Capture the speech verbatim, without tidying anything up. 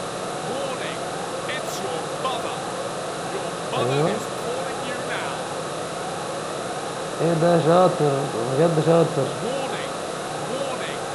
Warning, it's your mother. Your mother أيوة. is calling you now. ايه ده شاطر بجد شاطر.